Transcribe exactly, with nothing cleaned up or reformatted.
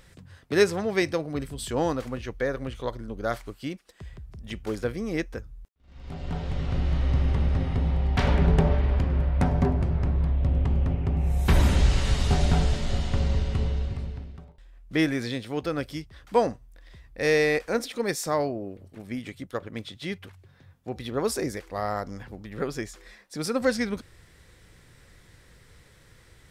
Beleza? Vamos ver então como ele funciona, como a gente opera, como a gente coloca ele no gráfico aqui, depois da vinheta. Beleza, gente, voltando aqui. Bom, é, antes de começar o, o vídeo aqui, propriamente dito, vou pedir pra vocês, é claro, né? Vou pedir pra vocês. Se você não for inscrito no